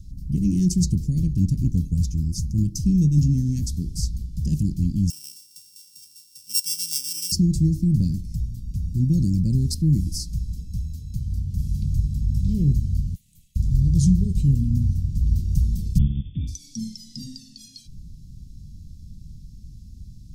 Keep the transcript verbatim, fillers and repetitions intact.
Getting answers to product and technical questions from a team of engineering experts. Definitely easy. Listening to your feedback and building a better experience. Oh, Carl doesn't work here anymore.